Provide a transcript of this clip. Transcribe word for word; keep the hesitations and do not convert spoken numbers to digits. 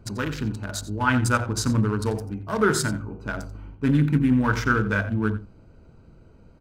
isolation test lines up with some of the results of the other central test, then you can be more assured that you were